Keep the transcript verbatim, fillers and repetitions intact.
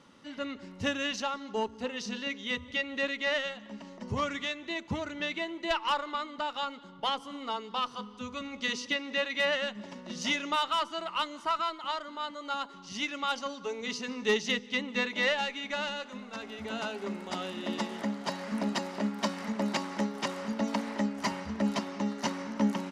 Tirijan boп tirişilik yetkenderge, көргенде көрмегенде армандаған, басынан бақытты күн кешкендерге, жиырма ғасыр аңсаған арманына, жиырма жылдың ішінде жеткендерге, агигагым, агигагым, ай.